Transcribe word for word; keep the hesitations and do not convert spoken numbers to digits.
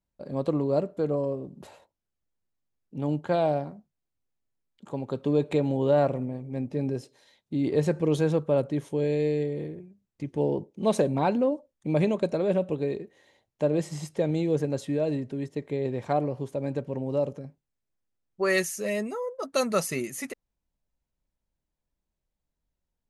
en otro lugar, pero nunca como que tuve que mudarme, ¿me entiendes? Y ese proceso para ti fue tipo, no sé, malo. Imagino que tal vez, ¿no? Porque tal vez hiciste amigos en la ciudad y tuviste que dejarlos justamente por mudarte. Pues eh, no, no tanto así. Sí